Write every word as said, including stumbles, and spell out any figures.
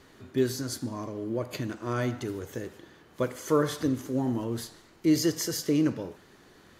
business model? What can I do with it? But first and foremost, is it sustainable?